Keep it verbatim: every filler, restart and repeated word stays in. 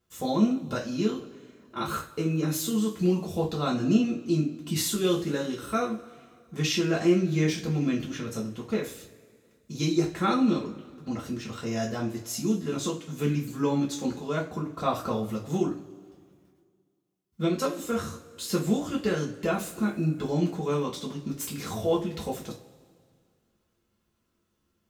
צפון, בעיר, אך הם יעשו זאת מול כוחות רעננים עם כיסוי ארטילרי רחב, ושלהם יש את המומנטום של הצד התוקף. יהיה יקר מאוד, במונחים של חיי אדם וציוד, לנסות ולבלום את צפון קוריאה כל כך קרוב לגבול. והמצב הופך סבוך יותר דווקא אם דרום קוריאה וארצות הברית מצליחות לדחוף את